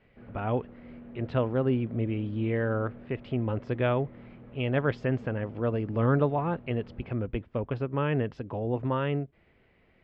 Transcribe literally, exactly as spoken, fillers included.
about until really maybe a year, fifteen months ago. And ever since then, I've really learned a lot, and it's become a big focus of mine. It's a goal of mine.